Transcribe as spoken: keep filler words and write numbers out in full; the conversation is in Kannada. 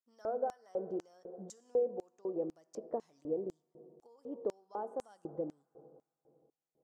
ನಾಗಾಲ್ಯಾಂಡಿನ ಜುನ್ವೆಬೋಟೋ ಎಂಬ ಚಿಕ್ಕ ಹಳ್ಳಿಯಲ್ಲಿ ಕೋಹಿತೋ ವಾಸವಾಗಿದ್ದನು.